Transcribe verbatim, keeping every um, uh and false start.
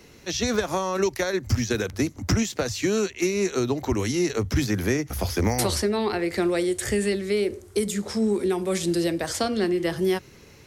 vers un local plus adapté, plus spacieux et euh, donc au loyer euh, plus élevé, forcément. Forcément, avec un loyer très élevé et du coup l'embauche d'une deuxième personne l'année dernière.